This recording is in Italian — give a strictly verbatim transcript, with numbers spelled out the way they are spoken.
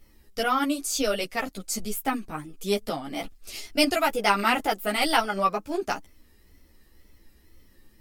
Elettronici o le cartucce di stampanti e toner. Bentrovati da Marta Zanella a una nuova puntata.